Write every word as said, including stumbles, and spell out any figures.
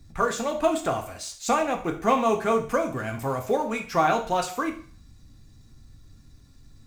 Personal Post Office. Sign up with promo code PROGRAM for a four-week trial plus free...